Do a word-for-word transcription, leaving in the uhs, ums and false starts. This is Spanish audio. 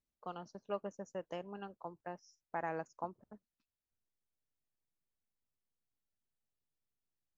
¿Conoces lo que es ese término en compras para las compras?